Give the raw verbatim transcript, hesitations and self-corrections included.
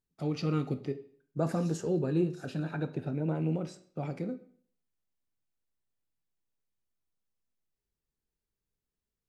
اول شهر انا كنت بفهم بصعوبه، ليه؟ عشان الحاجه بتفهمها مع الممارسه، صح كده؟